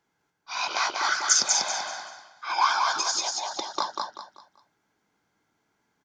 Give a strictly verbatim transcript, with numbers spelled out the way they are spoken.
Elle appartient à la haute sphère de Coco.